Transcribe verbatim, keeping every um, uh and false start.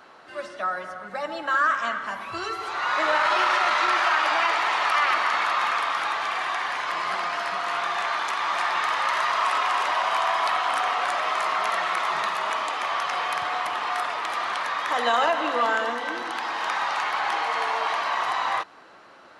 Superstars Remy Ma and Papoose, who are introduced our next act. Hello, everyone.